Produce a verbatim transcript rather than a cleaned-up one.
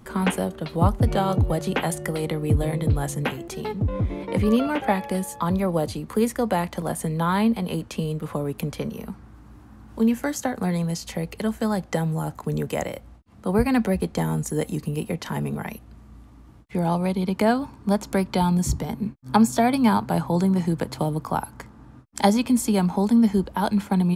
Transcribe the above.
concept of walk the dog wedgie escalator we learned in lesson eighteen. If you need more practice on your wedgie, please go back to lesson nine and eighteen before we continue. When you first start learning this trick, it'll feel like dumb luck when you get it, but we're going to break it down so that you can get your timing right. If you're all ready to go, let's break down the spin. I'm starting out by holding the hoop at twelve o'clock. As you can see, I'm holding the hoop out in front of me